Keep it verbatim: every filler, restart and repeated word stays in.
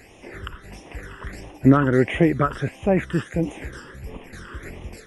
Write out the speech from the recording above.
And I'm going to retreat back to a safe distance